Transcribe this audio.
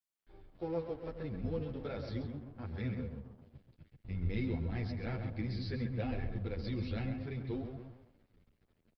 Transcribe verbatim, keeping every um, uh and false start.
coloca o patrimônio do Brasil à venda. Em meio à mais grave crise sanitária que o Brasil já enfrentou,